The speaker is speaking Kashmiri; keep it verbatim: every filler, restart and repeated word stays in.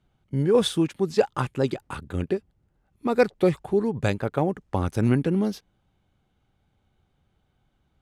مےٚ اوس سوچمت ز اتھ لگہِ اکھ گٲنٹہٕ مگر تۄہہ کھوٗلوٕ بینک اکاونٹ پانژن منٹن منٛز۔